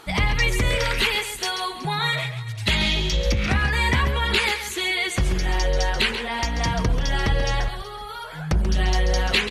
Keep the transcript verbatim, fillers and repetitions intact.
Every single kiss, the one thing rolling off my lips is ooh la la, ooh la la, ooh la la, ooh la la, ooh